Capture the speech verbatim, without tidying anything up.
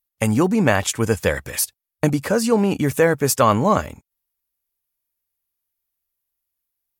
and you'll be matched with a therapist. And because you'll meet your therapist online,